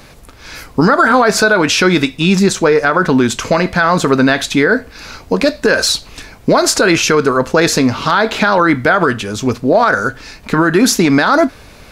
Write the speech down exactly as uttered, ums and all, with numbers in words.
Remember how I said I would show you the easiest way ever to lose twenty pounds over the next year? Well, get this. One study showed that replacing high-calorie beverages with water can reduce the amount of